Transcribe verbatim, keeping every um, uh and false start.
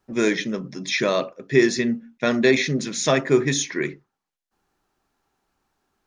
version of the chart appears in "Foundations of Psychohistory".